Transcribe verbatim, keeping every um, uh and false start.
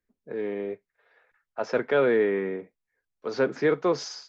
eh, acerca de pues, ciertos